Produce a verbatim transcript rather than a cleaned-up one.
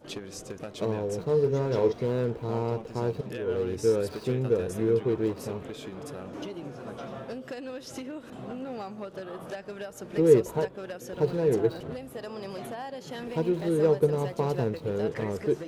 呃，我上次跟他聊天，他他有了一个新的约会对象。对他，他现在有一个，他就是要跟他发展成啊、呃，对